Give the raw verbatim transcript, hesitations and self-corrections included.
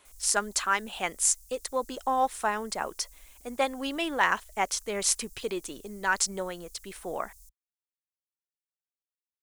Some time hence it will be all found out, and then we may laugh at their stupidity in not knowing it before.